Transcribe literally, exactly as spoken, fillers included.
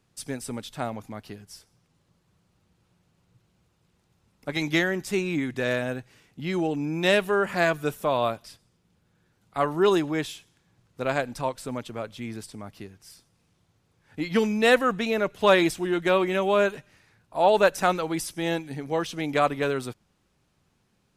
spent so much time with my kids. I can guarantee you, Dad, you will never have the thought, I really wish that I hadn't talked so much about Jesus to my kids. You'll never be in a place where you'll go, you know what? All that time that we spent worshiping God together as a